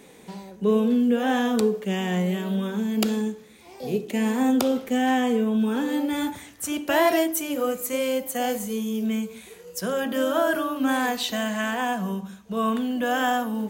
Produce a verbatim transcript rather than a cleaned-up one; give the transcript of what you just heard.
Bundwa ukaya mwana, ikango kayo mwana, tipare tihote tazime, todoru mashahaho, bundwa ukaya.